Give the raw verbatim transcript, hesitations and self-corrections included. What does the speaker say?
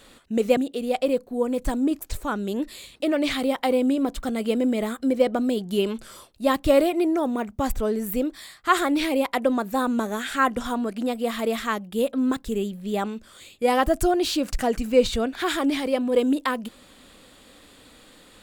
Mĩthemba ĩrĩa ĩrĩ kuo nĩ ta mixed farming, ĩno nĩ harĩa arĩmi matukanagia mĩmera mĩthemba mĩingĩ. Ya kerĩ nĩ nomad pastoralism, haha nĩ harĩa andũ mathamaga handũ hamwe nginyagia harĩa hangĩ makĩrĩithia. Ya gatatũ nĩ shift cultivation, haha nĩ harĩa mũrĩmi angĩ